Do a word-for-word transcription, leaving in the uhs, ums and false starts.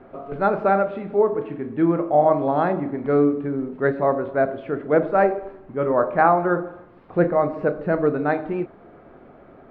There's not a sign-up sheet for it, but you can do it online. You can go to Grace Harvest Baptist Church website, you go to our calendar, click on September the nineteenth.